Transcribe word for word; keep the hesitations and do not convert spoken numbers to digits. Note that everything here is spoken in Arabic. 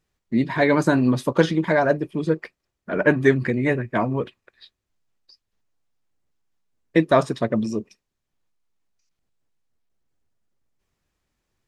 تجيب حاجة مثلا، ما تفكرش تجيب حاجة على قد فلوسك، على قد إمكانياتك يا عمر. أنت عاوز تدفع كام بالظبط؟